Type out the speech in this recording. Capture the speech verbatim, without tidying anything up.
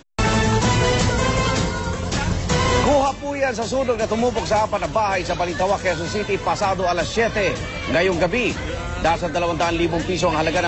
Kuha po yan sa sunog na tumupok sa apat na bahay sa Balintawak, Quezon City pasado alas siyete ngayong gabi. Dahil sa dalawang daan libong piso ang halaga